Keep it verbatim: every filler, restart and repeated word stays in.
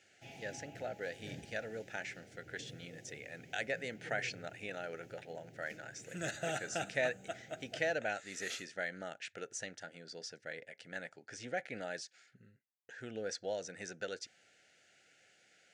Yeah, Saint Calabria, he, he had a real passion for Christian unity, and I get the impression that he and I would have got along very nicely because he cared he cared about these issues very much, but at the same time he was also very ecumenical because he recognized mm. who Lewis was and his ability